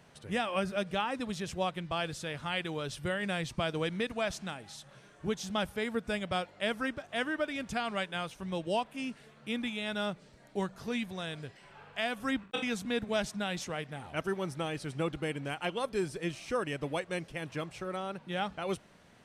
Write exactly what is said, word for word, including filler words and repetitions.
Yeah, a, a guy that was just walking by to say hi to us. Very nice, by the way. Midwest nice, which is my favorite thing about every everybody in town right now is from Milwaukee, Indiana, or Cleveland. Everybody is Midwest nice right now. Everyone's nice. There's no debate in that. I loved his, his shirt. He had the White Men Can't Jump shirt on. Yeah. That was